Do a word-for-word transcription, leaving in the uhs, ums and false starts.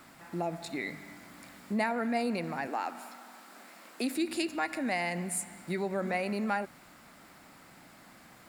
loved you. Now remain in my love. If you keep my commands, you will remain in my love.